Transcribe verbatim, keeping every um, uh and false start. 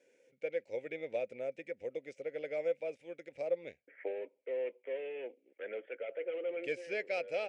तेरे खोपड़ी में बात ना आती कि फोटो किस तरह का लगावे पासपोर्ट के फार्म में? फोटो तो मैंने उससे कहा था कैमरामैन। किससे कहा था?